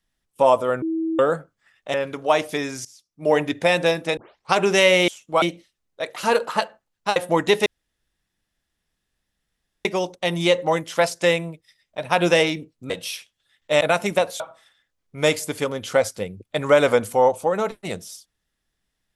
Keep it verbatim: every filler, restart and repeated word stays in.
father and mother, and the wife is more independent. And how do they, like, how do, how, how life more difficult and yet more interesting? And how do they manage? And I think that's what makes the film interesting and relevant for, for an audience.